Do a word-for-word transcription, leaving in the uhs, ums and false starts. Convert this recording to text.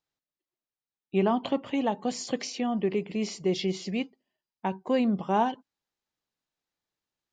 Il entreprit la construction de l'église des Jésuites à Coimbra.